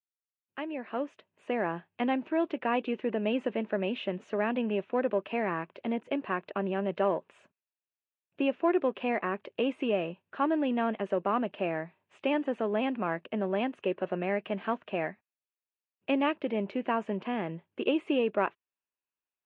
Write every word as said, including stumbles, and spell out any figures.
I'm your host, Sarah, and I'm thrilled to guide you through the maze of information surrounding the Affordable Care Act and its impact on young adults. The Affordable Care Act, A C A, commonly known as Obamacare, stands as a landmark in the landscape of American healthcare. Enacted in two thousand ten, the A C A brought